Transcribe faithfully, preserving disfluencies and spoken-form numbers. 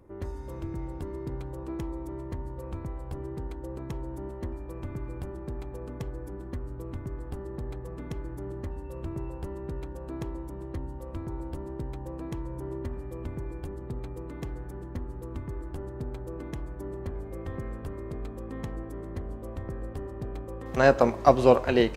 На этом обзор аллейки